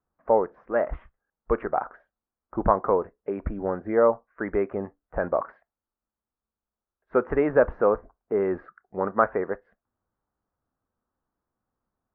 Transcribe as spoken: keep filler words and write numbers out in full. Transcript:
forward slash ButcherBox. Coupon code A P ten, free bacon, ten bucks. So today's episode is one of my favorites.